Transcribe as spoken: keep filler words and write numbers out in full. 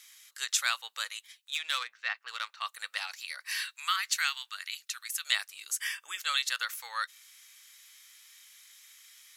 Good travel buddy, you know exactly what I'm talking about here. My travel buddy, Teresa Matthews. We've known each other for